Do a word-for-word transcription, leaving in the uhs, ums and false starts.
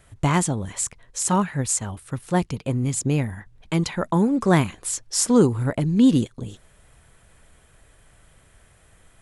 Basilisk saw herself reflected in this mirror, and her own glance slew her immediately.